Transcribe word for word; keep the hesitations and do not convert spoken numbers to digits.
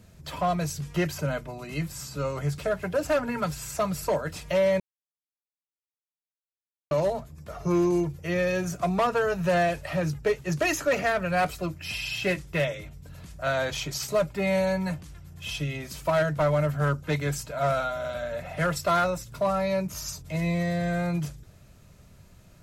Thomas Gibson, I believe, so his character does have a name of some sort, and who is a mother that has ba- is basically having an absolute shit day. Uh, she slept in, she's fired by one of her biggest uh, hairstylist clients, and